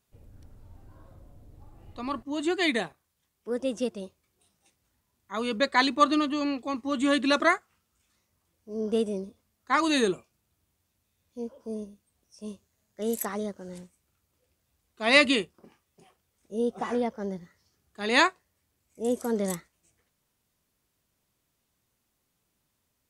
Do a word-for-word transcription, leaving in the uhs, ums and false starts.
तमर पुओ झियो केइटा पुओते झेते आउ एबे काली पर दिन जो कोन पुओ झियो हेतिला परा दे देन कागु दे देलो से कई कालिया कोन कालिया के ए कालिया कंदेरा कालिया ए कंदेरा